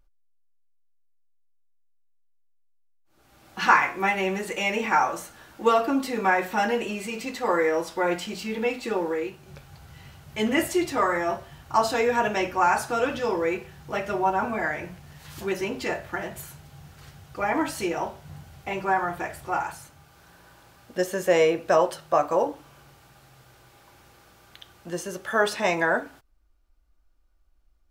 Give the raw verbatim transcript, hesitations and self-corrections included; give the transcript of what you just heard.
Hi, my name is Annie House. Welcome to my fun and easy tutorials where I teach you to make jewelry. In this tutorial, I'll show you how to make glass photo jewelry like the one I'm wearing with inkjet prints, Glamour Seal, and Glamour Effects glass. This is a belt buckle. This is a purse hanger.